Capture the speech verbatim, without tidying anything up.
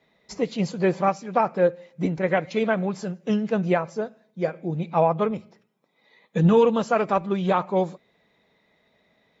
Este cinci sute de frați deodată, dintre care cei mai mulți sunt încă în viață, iar unii au adormit. În urmă s-a arătat lui Iacov